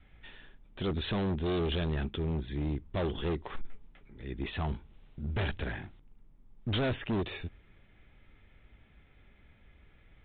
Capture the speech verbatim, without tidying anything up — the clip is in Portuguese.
Tradução de Eugénia Antunes e Paulo Rico, edição Bertrand. Já a seguir,